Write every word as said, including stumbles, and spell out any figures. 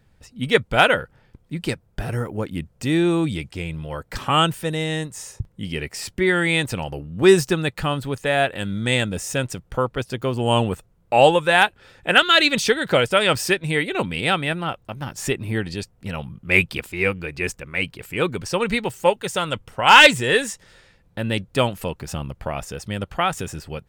You get better. You get better at what you do. You gain more confidence. You get experience and all the wisdom that comes with that. And, man, the sense of purpose that goes along with all of that. And I'm not even sugarcoating. It's not like I'm sitting here. You know me. I mean, I'm not I'm not sitting here to just, you know, make you feel good just to make you feel good. But so many people focus on the prizes and they don't focus on the process. Man, the process is what